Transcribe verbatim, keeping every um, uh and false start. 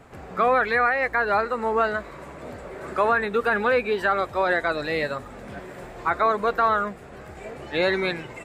Cover લેવા એકાદો હાલ તો મોબાઈલના કવરની દુકાન મળી ગઈ. ચાલો કવર એકાદો લઈએ. તો આ કવર બતાવવાનું રિયલમી